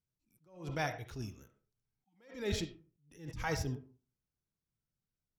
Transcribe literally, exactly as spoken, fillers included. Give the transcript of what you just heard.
goes back to Cleveland. Maybe they should entice him